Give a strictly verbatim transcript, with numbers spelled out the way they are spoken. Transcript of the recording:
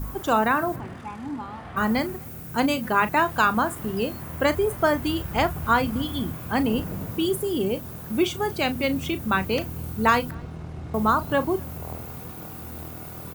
ચોરાણું પંચાણુંમાં આનંદ અને ગાટા કામસ્કીએ પ્રતિસ્પર્ધી એફઆઈડીઈ અને પીસીએ વિશ્વ ચેમ્પિયનશિપ માટે લાયકાતોમાં પ્રભુત્વ